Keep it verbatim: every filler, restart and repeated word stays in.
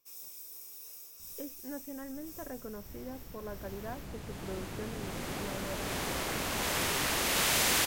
Es nacionalmente reconocida por la calidad de su producción en el cine.